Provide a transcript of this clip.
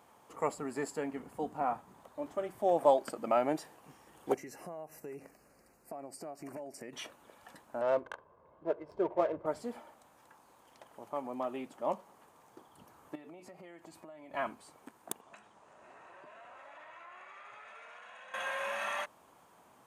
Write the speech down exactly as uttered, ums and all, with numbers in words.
across the resistor and give it full power. On twenty-four volts at the moment, which is half the final starting voltage, um, but it's still quite impressive. I'll find where my lead's gone. The meter here is displaying in amps.